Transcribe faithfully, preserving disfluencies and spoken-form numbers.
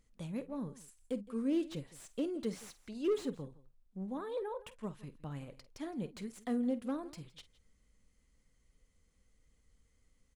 There it was. Egregious, indisputable. Why not profit by it, turn it to its own advantage?